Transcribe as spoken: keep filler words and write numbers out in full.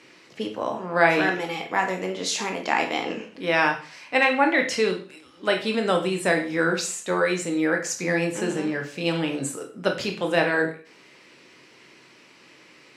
people right. for a minute rather than just trying to dive in. Yeah. And I wonder too, like, even though these are your stories and your experiences mm-hmm. and your feelings, the people that are